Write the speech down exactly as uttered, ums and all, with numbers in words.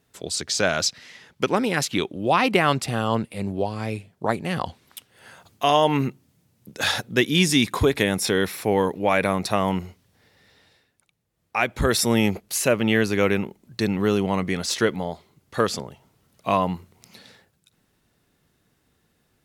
full success. But let me ask you, why downtown and why right now? Um, the easy, quick answer for why downtown, I personally, seven years ago, didn't didn't really want to be in a strip mall, personally. Um,